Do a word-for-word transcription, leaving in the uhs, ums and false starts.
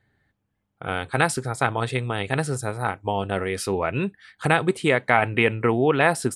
คณะศึกษาศาสตร์ม.เชียงใหม่คณะศึกษาศาสตร์ม.นเรศวรคณะวิทยาการเรียนรู้และศึก